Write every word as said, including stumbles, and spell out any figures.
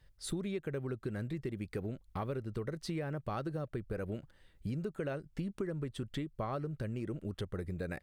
சூரியக் கடவுளுக்கு நன்றி தெரிவிக்கவும், அவரது தொடர்ச்சியான பாதுகாப்பைப் பெறவும் இந்துக்களால் தீப்பிழம்பைச் சுற்றி பாலும், தண்ணீரும் ஊற்றப்படுகின்றன.